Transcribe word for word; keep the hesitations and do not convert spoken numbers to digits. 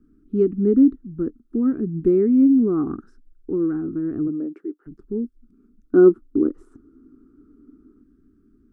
He admitted but for unvarying laws, or rather elementary principles, of bliss.